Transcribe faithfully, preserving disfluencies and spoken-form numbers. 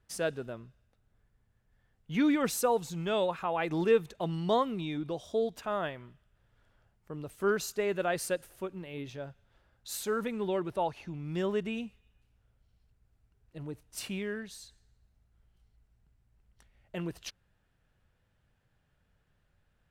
He said to them, "You yourselves know how I lived among you the whole time, from the first day that I set foot in Asia, serving the Lord with all humility and with tears and with